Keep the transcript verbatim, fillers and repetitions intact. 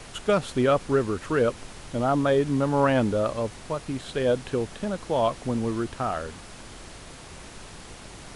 discussed the upriver trip, and I made memoranda of what he said till ten o'clock when we retired.